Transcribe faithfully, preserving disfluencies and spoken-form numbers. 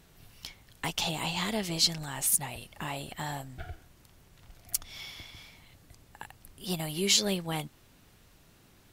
Okay, I had a vision last night. I, um, you know, usually when